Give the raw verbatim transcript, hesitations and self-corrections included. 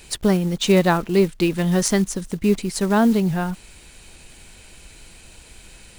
It's plain that she had outlived even her sense of the beauty surrounding her.